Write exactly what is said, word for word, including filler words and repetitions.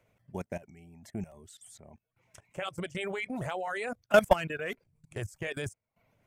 what that means. Who knows? So, Councilman Gene Wheaton, how are you? I'm fine today. It's this